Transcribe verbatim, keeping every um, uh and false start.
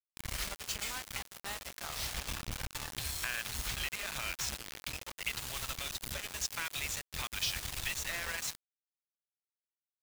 Noche Vertigo. And Lydia Hearst, born into one of the most famous families in publishing, Miss Heiress